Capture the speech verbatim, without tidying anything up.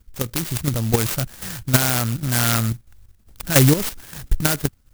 сто тысяч, ну там больше, на, на iOS, пятнадцать